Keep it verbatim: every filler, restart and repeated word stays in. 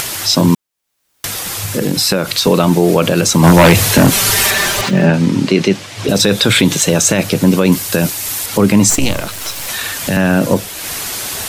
som sökt sådan vård eller som har varit eh, det, det, alltså jag törs inte säga säkert, men det var inte organiserat. Eh, och